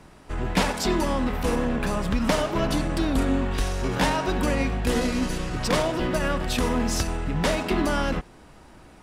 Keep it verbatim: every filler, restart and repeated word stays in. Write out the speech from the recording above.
We'll catch you on the phone cause we love what you do. We'll have a great day. It's all about choice. You're making my